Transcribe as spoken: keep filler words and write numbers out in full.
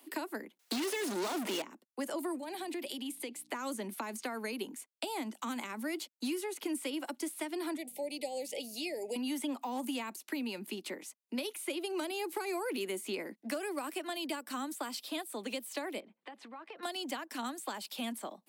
covered. Users love the app with over one hundred eighty-six thousand five-star ratings. And on average, users can save up to seven hundred forty dollars a year when using all the app's premium features. Make saving money a priority this year. Go to rocketmoney.com slash cancel to get started. That's rocketmoney.com slash cancel.